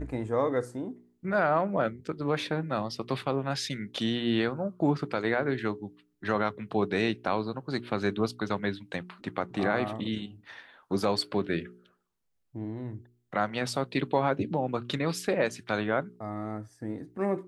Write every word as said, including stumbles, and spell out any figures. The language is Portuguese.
quem joga assim? Não, mano, não tô debochando não. Só tô falando assim que eu não curto, tá ligado? Eu jogo, jogar com poder e tal. Eu não consigo fazer duas coisas ao mesmo tempo. Tipo, atirar Ah, e, e usar os poderes. hum, Pra mim é só tiro, porrada e bomba. Que nem o C S, tá ligado? ah, sim. Pronto.